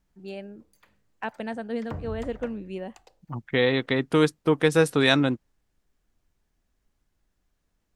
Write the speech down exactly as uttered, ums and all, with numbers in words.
Bien, apenas ando viendo qué voy a hacer con mi vida. Ok, ok. ¿Tú, tú qué estás estudiando?